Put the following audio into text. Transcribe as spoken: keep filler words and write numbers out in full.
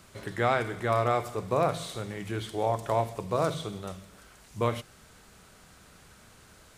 The guy that got off the bus and he just walked off the bus and the bus